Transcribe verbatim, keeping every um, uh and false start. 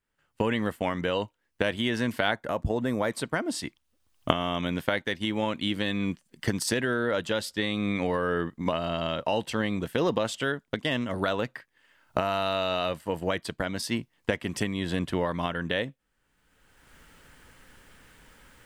voting reform bill that he is in fact upholding white supremacy. Um, and the fact that he won't even consider adjusting or uh, altering the filibuster, again, a relic uh, of, of white supremacy that continues into our modern day.